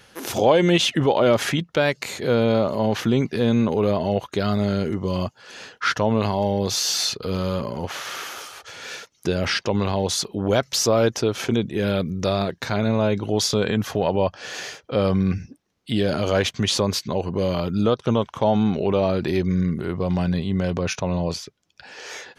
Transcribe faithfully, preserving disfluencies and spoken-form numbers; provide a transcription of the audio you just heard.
freue mich über euer Feedback äh, auf LinkedIn oder auch gerne über Stommelhaus äh, auf der Stommelhaus-Webseite findet ihr da keinerlei große Info, aber ähm, ihr erreicht mich sonst auch über lötgen Punkt com oder halt eben über meine E-Mail bei stommelhaus